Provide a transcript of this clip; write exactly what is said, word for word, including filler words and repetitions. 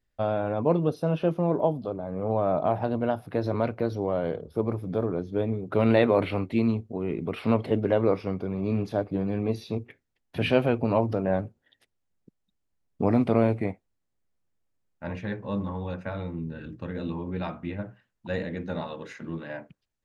انا برضه، بس انا شايف ان هو الافضل. يعني هو اول حاجه بيلعب في كذا مركز، وخبره في الدوري الاسباني، وكمان لعيب ارجنتيني، وبرشلونه بتحب اللعيبه الارجنتينيين من ساعه ليونيل ميسي. فشايف هيكون افضل يعني. ولا انت رايك ايه؟ انا شايف اه ان هو فعلا الطريقه اللي هو بيلعب بيها لايقه جدا على برشلونه يعني.